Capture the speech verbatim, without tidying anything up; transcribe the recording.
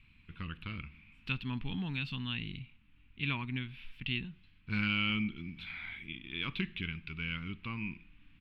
karaktär. Stöter man på många sådana i, i lag nu för tiden? Eh, jag tycker inte det, utan